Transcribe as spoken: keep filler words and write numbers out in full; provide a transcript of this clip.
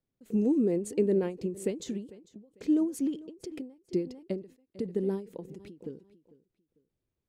Movements in the nineteenth century closely interconnected and affected the life of the people.